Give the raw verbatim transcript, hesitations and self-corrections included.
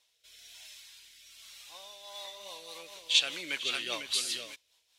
شمیم گل یاس.